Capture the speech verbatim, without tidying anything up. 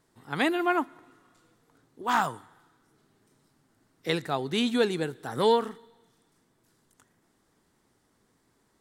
Amén, hermano. Wow. El caudillo, el libertador.